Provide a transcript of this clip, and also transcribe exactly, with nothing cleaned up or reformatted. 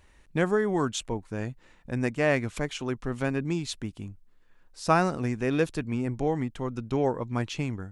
Never a word spoke they, and the gag effectually prevented me speaking. Silently they lifted me and bore me toward the door of my chamber.